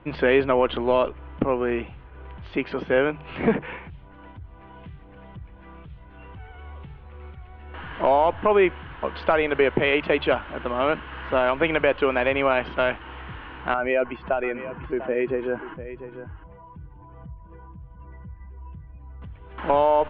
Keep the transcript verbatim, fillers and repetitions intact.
season I watch a lot, probably six or seven. Oh, probably studying to be a P E teacher at the moment, so I'm thinking about doing that anyway. So um, yeah, I'd be studying to be a P E teacher. Oh,